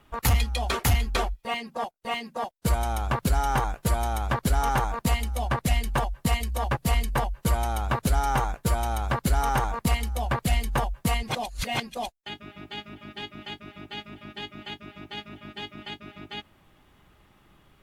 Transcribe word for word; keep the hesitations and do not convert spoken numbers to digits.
lento, lento, lento, lento. Tra, tra, tra, tra. Lento, lento, lento, lento. Tra, tra, tra, tra. Lento, lento, lento, lento.